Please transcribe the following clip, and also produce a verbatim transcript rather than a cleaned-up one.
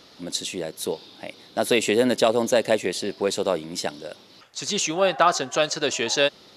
我们持续来做。哎，那所以学生的交通在开学是不会受到影响的。实际询问搭乘专车的学生。